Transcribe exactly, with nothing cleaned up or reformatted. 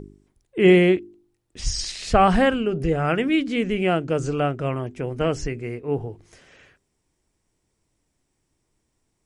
ਇਹ ਸਾਹਿਰ ਲੁਧਿਆਣਵੀ ਜੀ ਦੀਆਂ ਗਜ਼ਲਾਂ ਗਾਉਣਾ ਚਾਹੁੰਦਾ ਸੀਗੇ ਉਹ।